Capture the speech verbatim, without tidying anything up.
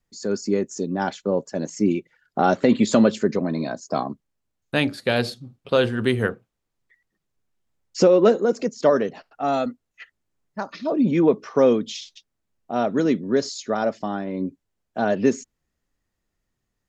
Associates in Nashville, Tennessee. Uh, thank you so much for joining us, Tom. Thanks, guys. Pleasure to be here. So let, let's get started. Um, how, how do you approach uh, really risk stratifying uh, this